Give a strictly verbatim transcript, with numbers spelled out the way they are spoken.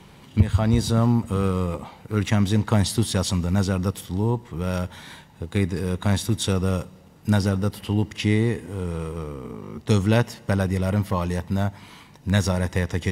mexanizm ölkəmizin konstitusiyasında nəzərdə tutulub və konstitusiyada nəzərdə tutulub ki, dövlət bələdiyyələrin fəaliyyətinə nəzarət həyata keçirir.